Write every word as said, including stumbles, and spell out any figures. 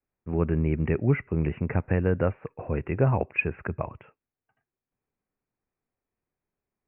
wurde neben der ursprünglichen Kapelle das heutige Hauptschiff gebaut.